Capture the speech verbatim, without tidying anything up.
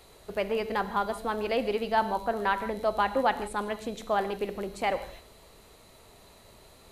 పెద్ద ఎత్తున భాగస్వామ్యులై విరివిగా మొక్కలు నాటడంతో పాటు వాటిని సంరక్షించుకోవాలని పిలుపునిచ్చారు.